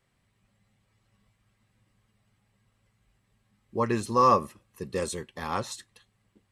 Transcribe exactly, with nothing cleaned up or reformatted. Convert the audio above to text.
“What is love?” the desert asked.